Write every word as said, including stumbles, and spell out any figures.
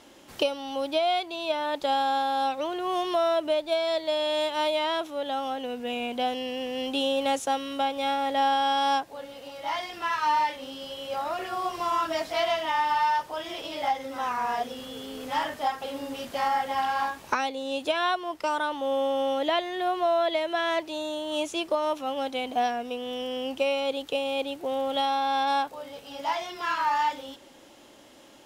kem mujediyata uluma bejele aya fulanu bedan dina sambanyala qul ilal maali uluma besarla qul ilal maali nartaqim bitala ali jamu karamu lallumo lemati siko fangote damin keri keri kula qul ilal maali